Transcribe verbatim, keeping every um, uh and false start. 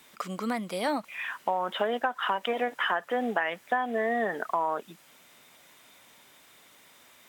궁금한데요. 어, 저희가 가게를 닫은 날짜는 어,